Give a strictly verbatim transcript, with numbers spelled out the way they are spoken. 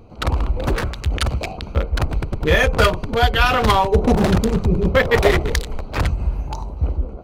Get the fuck out of my way.